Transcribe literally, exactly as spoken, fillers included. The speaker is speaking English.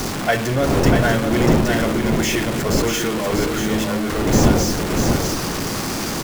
I do not think I am willing to take up leadership for social or recreational purposes.